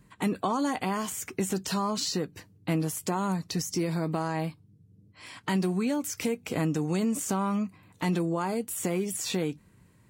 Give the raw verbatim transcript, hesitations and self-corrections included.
And all I ask is a tall ship and a star to steer her by, and the wheels kick and the wind song and the white sails shake,